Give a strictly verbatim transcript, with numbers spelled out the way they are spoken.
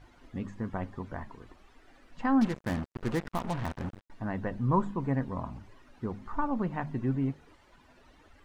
makes their bike go backward. Challenge your friends to predict what will happen, and I bet most will get it wrong. You'll probably have to do the